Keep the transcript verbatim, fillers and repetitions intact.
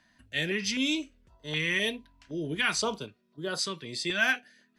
energy, and oh, we got something. We got something. You see that?